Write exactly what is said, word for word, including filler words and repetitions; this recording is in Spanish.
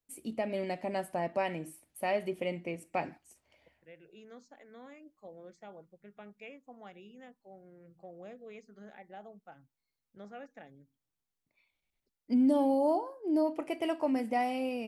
y también una canasta de panes, ¿sabes? Diferentes panes. Puedo creerlo. Y no, sa- no es incómodo el sabor, porque el pancake es como harina con, con huevo y eso, entonces al lado un pan. No sabe extraño. No, no, porque te lo comes de,